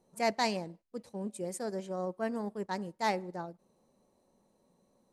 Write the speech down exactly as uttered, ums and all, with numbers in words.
在扮演不同角色的时候，观众会把你带入到